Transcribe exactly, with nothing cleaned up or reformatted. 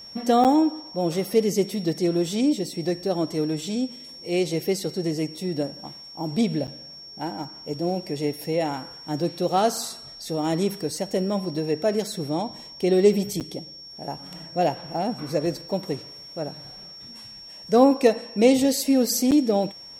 Temps, bon, j'ai fait des études de théologie, je suis docteur en théologie et j'ai fait surtout des études en, en Bible. Hein, et donc j'ai fait un, un doctorat sur un livre que certainement vous ne devez pas lire souvent, qui est le Lévitique. Voilà, voilà, hein, vous avez compris. Voilà. Donc, mais je suis aussi donc